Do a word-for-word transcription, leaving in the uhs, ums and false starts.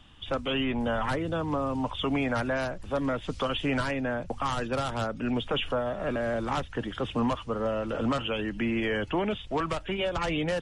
سبعين عينة مقسومين على ثم ستة وعشرين عينة وقع إجراها بالمستشفى العسكري قسم المخبر المرجعي بتونس، والبقية العينات